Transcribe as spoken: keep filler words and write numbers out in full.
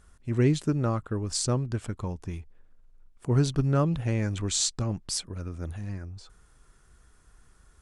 He raised the knocker with some difficulty, for his benumbed hands were stumps rather than hands.